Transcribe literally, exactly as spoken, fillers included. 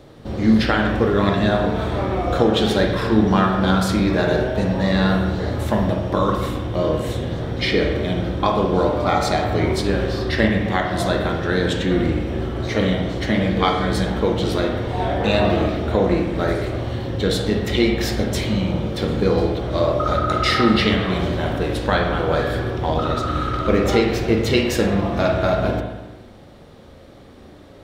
You trying to put it on him. Coaches like Crew Mark Massey that have been there from the birth of Chip and other world-class athletes. Yes. Training partners like Andreas Judy, training training partners and coaches like Andy, Cody. Like, just it takes a team to build a, a, a true champion in athletes. Probably my wife, apologize, but it takes it takes a, a, a